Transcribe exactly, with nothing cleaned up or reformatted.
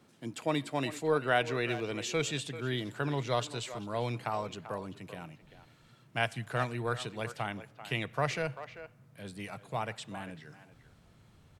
In twenty twenty-four, graduated with an associate's degree in criminal justice from Rowan College at Burlington County. Matthew currently works at Lifetime King of Prussia as the aquatics manager.